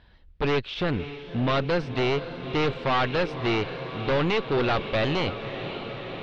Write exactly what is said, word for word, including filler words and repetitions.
प्रेक्षण mother's day ते fathers day दौनें कोला पैह्‌लें